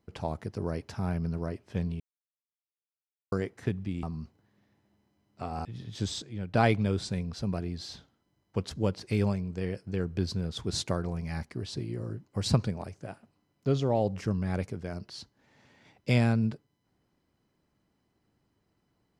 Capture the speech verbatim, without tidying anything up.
to talk at the right time in the right venue. Or it could be um, uh, just, you know, diagnosing somebody's what's what's ailing their, their business with startling accuracy or or something like that. Those are all dramatic events. And